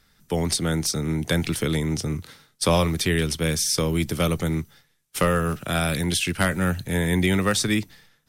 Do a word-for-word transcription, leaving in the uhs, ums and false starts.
bone cements and dental fillings, and it's all materials based. So we develop in for uh, industry partner in, in the university.